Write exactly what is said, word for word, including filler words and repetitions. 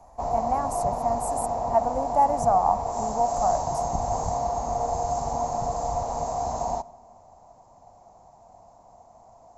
And now, Sir Francis, I believe that is all. We will part.